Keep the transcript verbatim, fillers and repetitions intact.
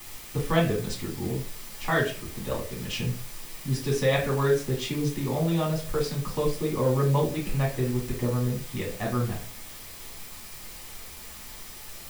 The friend of Mister Gould, charged with the delicate mission, used to say afterwards that she was the only honest person closely or remotely connected with the government he had ever met.